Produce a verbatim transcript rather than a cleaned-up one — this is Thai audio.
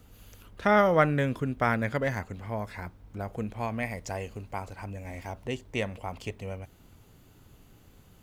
ถ้าวันหนึ่งคุณปางเดินเข้าไปหาคุณพ่อครับแล้วคุณพ่อไม่หายใจคุณปางจะทำยังไงครับได้เตรียมความคิดนี้ไว้ไหม